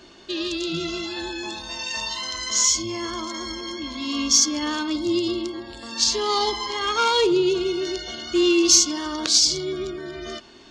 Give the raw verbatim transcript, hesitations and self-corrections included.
小雨像一首飘逸的小诗。